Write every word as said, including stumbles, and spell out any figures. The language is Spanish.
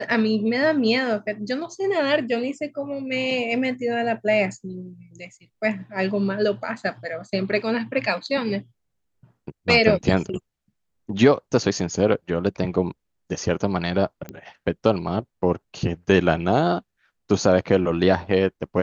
A mí me da miedo, pero yo no sé nadar, yo ni sé cómo me he metido a la playa sin decir, pues algo malo pasa, pero siempre con las precauciones. No te Pero entiendo. sí, Yo te soy sincero, yo le tengo de cierta manera respeto al mar porque de la nada tú sabes que el oleaje te puede